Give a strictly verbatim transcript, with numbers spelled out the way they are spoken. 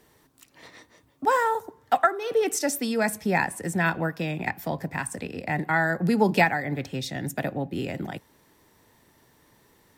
Well, or maybe it's just the U S P S is not working at full capacity, and our we will get our invitations, but it will be in like